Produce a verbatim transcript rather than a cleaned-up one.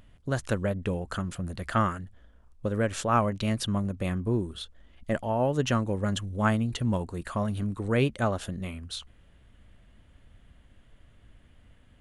Let the red dole come from the Deccan, or the red flower dance among the bamboos, and all the jungle runs whining to Mowgli, calling him great elephant names.